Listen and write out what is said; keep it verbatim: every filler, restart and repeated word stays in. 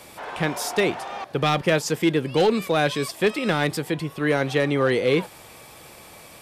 Kent State. The Bobcats defeated the Golden Flashes fifty-nine to fifty-three on January eighth.